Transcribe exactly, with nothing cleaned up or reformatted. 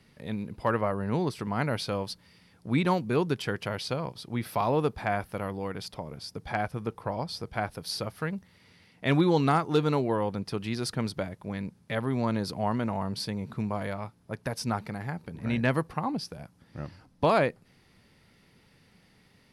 and part of our renewal is to remind ourselves, we don't build the church ourselves. We follow the path that our Lord has taught us, the path of the cross, the path of suffering. And we will not live in a world until Jesus comes back when everyone is arm in arm singing Kumbaya. Like, that's not going to happen. Right. And he never promised that. Right. But